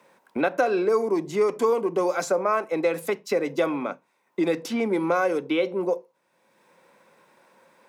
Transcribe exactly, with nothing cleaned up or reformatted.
natal lewru jiyotondu dow asaman e nder feccere jamma ina tiimi maayo deejngo.